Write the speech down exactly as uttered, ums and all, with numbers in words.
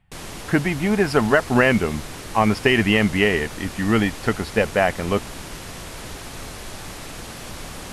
could be viewed as a referendum on the state of the N B A if, if you really took a step back and looked